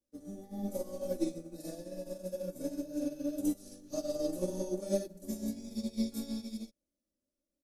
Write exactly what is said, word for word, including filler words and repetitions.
Lord in heaven, hallowed be